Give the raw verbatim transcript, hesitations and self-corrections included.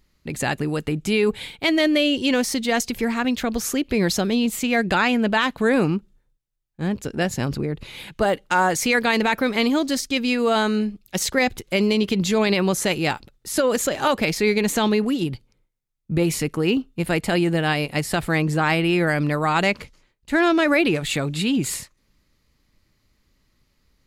exactly what they do. And then they, you know, suggest if you're having trouble sleeping or something, you see our guy in the back room. That's, that sounds weird. But uh, see our guy in the back room and he'll just give you um, a script and then you can join it and we'll set you up. So it's like, okay, so you're going to sell me weed. Basically, if I tell you that I, I suffer anxiety or I'm neurotic, turn on my radio show. Jeez.